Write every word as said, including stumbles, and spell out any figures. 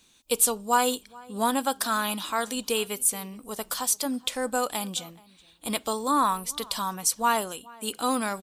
It's a white, one-of-a-kind Harley-Davidson with a custom turbo engine, and it belongs to Thomas Wiley, the owner of